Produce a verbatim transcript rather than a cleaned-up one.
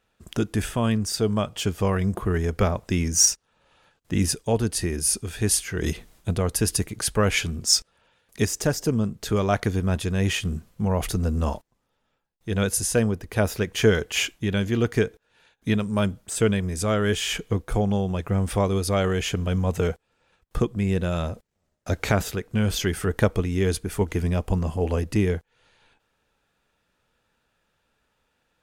that defines so much of our inquiry about these these oddities of history and artistic expressions is testament to a lack of imagination more often than not. You know, it's the same with the Catholic Church. You know, if you look at, you know, my surname is Irish, O'Connell, my grandfather was Irish, and my mother put me in a, a Catholic nursery for a couple of years before giving up on the whole idea.